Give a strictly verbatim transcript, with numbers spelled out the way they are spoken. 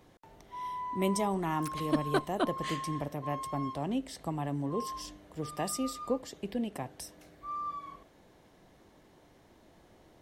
Menja una àmplia varietat de petits invertebrats bentònics, com ara mol·luscs, crustacis, cucs i tunicats.